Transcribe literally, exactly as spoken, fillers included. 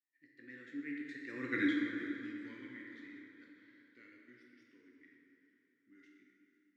Että meillä olisi yritykset ja organisaatiot niin valmiita siihen, että täällä pystyisi toimimaan myöskin